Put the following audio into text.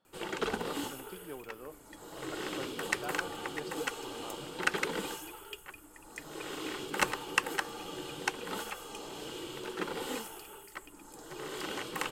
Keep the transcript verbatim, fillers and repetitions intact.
L'antic llaurador experimentava i es transformava.